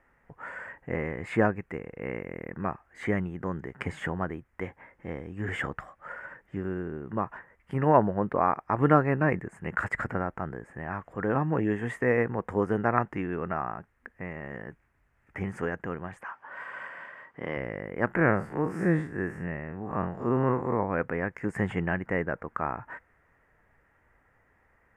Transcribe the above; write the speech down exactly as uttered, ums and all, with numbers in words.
えー、仕上げて、えー、まあ、試合に挑んで決勝まで行って、えー、優勝という、まあ、昨日はもう本当は危なげないですね、勝ち方だったんでですね、あ、これはもう優勝してもう当然だなというような、えー、テニスをやっておりました。えー、やっぱりスポーツ選手ですね、僕は子供の頃はやっぱり野球選手になりたいだとか、